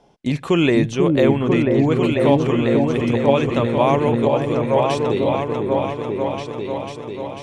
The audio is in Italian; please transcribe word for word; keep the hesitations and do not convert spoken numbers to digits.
Il collegio è uno dei due che coprono il Metropolitan Borough of Rochdale.